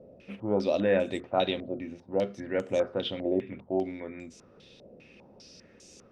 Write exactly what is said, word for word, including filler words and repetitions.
früher so alle, ja, die- klar, die haben so dieses Rap, diese Rap-Lifestyle schon gelebt mit Drogen und